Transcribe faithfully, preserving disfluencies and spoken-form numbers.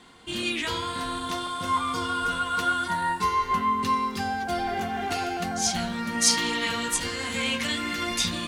想起了在耕田